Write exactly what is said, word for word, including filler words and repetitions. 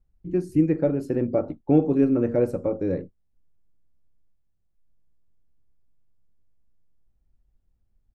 sin dejar de ser empático. ¿Cómo podrías manejar esa parte de ahí?